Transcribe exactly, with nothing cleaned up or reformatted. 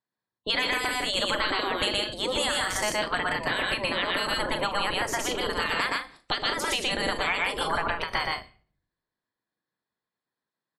இரண்டாயிரத்தி இருபதாம் ஆண்டில் இந்திய அரசு அவர் நாட்டின் நான்காவது மிக உயர்ந்த சிவில் விருதான பத்மஸ்ரீ விருது வழங்கி கௌரவித்தார்.